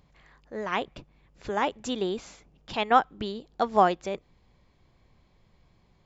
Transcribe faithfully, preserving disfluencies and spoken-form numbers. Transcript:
like flight delays cannot be avoided.